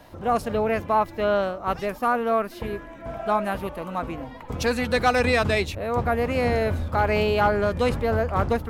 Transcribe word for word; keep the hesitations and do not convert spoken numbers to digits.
Vreau să le urez baftă adversarilor și Doamne ajută, numai bine. Ce zici de galeria de aici? E o galerie care e al doisprezecelea